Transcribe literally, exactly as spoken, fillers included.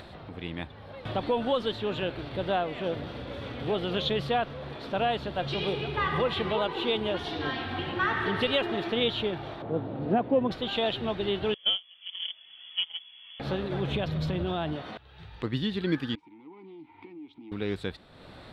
время. В таком возрасте уже, когда уже возраст за шестьдесят, старайся так, чтобы больше было общения, интересные встречи. Вот, знакомых встречаешь много здесь, друзей, участвуют в соревнованиях. Победителями таких соревнований, конечно, являются